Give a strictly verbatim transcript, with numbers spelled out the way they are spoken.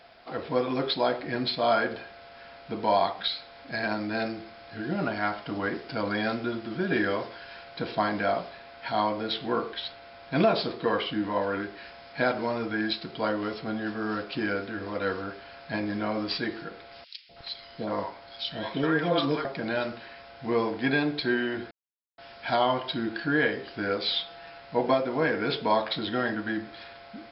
of what it looks like inside the box, and then you're going to have to wait till the end of the video to find out how this works. Unless, of course, you've already had one of these to play with when you were a kid or whatever, and you know the secret. So, right there we have a look, and then we'll get into how to create this. Oh, by the way, this box is going to be